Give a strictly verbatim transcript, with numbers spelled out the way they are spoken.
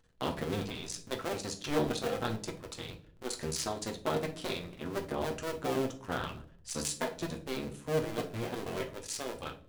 Archimedes, the greatest geometer of antiquity, was consulted by the king in regard to a gold crown, suspected of being fraudulently alloyed with silver.